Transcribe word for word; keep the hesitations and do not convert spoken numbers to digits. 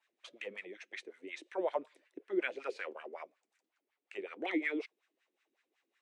Gemini yksi pilkku viisi Prohon, niin pyydän siltä seuraavaa. Kirjoita mulle kirjoitus.